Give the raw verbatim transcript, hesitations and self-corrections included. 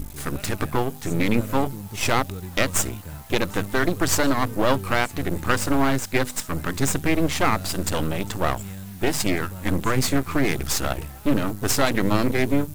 From typical to meaningful, shop Etsy. Get up to thirty percent off well-crafted and personalized gifts from participating shops until May twelfth. This year, embrace your creative side. You know, the side your mom gave you.